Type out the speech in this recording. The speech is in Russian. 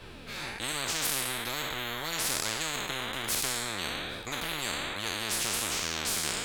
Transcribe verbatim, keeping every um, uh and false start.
Например, я есть